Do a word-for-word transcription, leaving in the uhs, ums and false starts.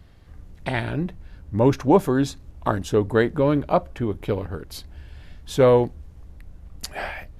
And most woofers aren't so great going up to a kilohertz. So